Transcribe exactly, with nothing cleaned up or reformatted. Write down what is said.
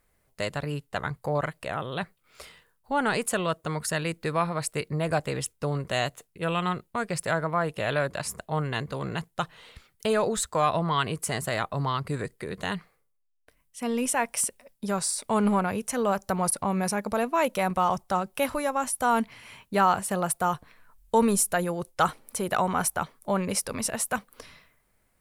teitä riittävän korkealle. Huonoon itseluottamukseen liittyy vahvasti negatiiviset tunteet, jolloin on oikeasti aika vaikea löytää sitä onnen tunnetta. Ei ole uskoa omaan itseensä ja omaan kyvykkyyteen. Sen lisäksi, jos on huono itseluottamus, on myös aika paljon vaikeampaa ottaa kehuja vastaan ja sellaista omistajuutta siitä omasta onnistumisesta.